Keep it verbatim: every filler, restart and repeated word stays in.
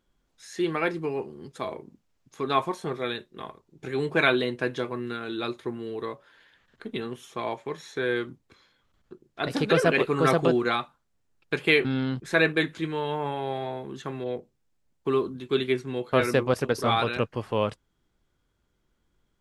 Sì, magari tipo, non so, fo- no, forse non rallenta, no, perché comunque rallenta già con l'altro muro. Quindi non so, forse E che azzarderei cosa, magari po- con una cosa pot- cura, perché mm, sarebbe il primo, diciamo, quello di quelli che Smoke forse avrebbe potuto potrebbe essere un po' curare. troppo forte.